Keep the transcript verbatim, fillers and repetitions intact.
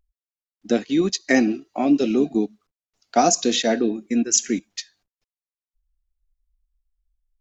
The huge N on the logo cast a shadow in the street.